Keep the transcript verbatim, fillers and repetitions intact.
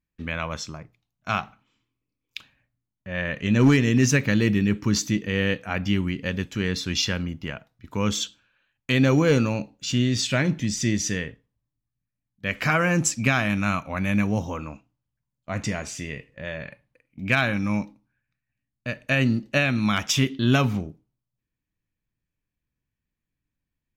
And I was like, ah. Uh, in a way, there is a lady they posted a idea we added to her social media because, in a way, no, she is trying to say, say, the current guy now on any wohono, what I say, uh, guy no, a a match level.